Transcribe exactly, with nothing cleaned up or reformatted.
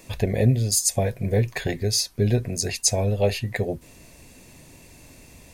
Nach dem Ende des Zweiten Weltkrieges bildeten sich zahlreiche Gruppen.